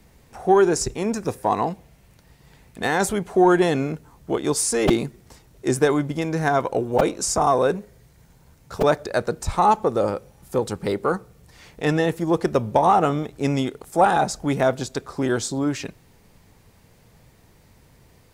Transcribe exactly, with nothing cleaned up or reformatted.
pour this into the funnel, and as we pour it in, what you'll see is that we begin to have a white solid collect at the top of the filter paper, and then if you look at the bottom in the flask, we have just a clear solution.